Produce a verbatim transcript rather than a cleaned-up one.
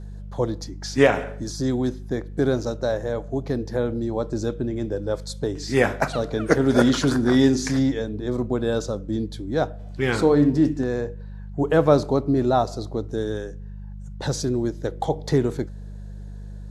politics. Yeah. You see, with the experience that I have, who can tell me what is happening in the left space? Yeah. So I can tell you the issues in the A N C and everybody else I've been to. Yeah. Yeah. So indeed, uh, whoever's got me last has got the person with the cocktail of